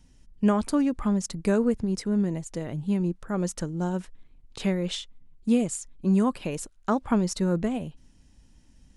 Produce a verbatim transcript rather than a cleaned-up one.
Not till you promise to go with me to a minister and hear me promise to love, cherish, yes, in your case, I'll promise to obey.